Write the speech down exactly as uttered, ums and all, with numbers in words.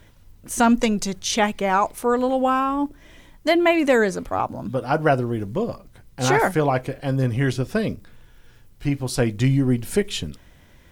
something to check out for a little while, then maybe there is a problem. But I'd rather read a book. And sure. I feel like, and then here's the thing. People say, do you read fiction?